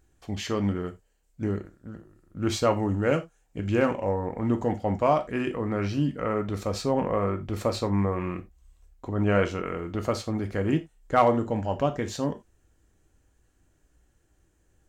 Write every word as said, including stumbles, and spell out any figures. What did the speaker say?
fonctionne le, le, le cerveau humain, eh bien, on, on ne comprend pas et on agit euh, de façon, euh, de façon, euh, comment dirais-je, de façon décalée, car on ne comprend pas quels sont